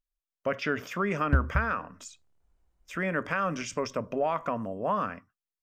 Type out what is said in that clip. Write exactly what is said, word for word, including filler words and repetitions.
but you're three hundred pounds. three hundred pounds are supposed to block on the line.